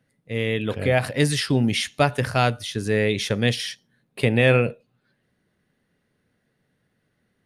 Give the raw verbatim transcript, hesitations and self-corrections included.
לוקח איזשהו משפט אחד שזה ישמש כנר